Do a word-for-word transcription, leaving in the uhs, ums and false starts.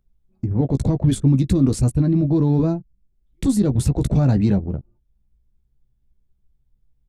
ibiboko twakubiswe mu gitondo saa sita na nimugoroba tuzira gusa ko twarabirabura